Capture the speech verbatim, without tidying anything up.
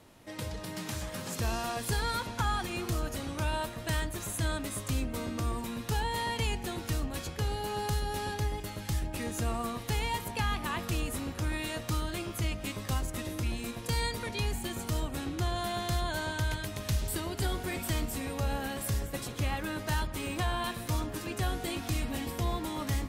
Stars of Hollywood and rock bands of some esteem will moan, but it don't do much good, 'cause all their sky-high fees and crippling ticket costs could feed ten producers for a month. So don't pretend to us that you care about the art form, 'cause we don't think you inform or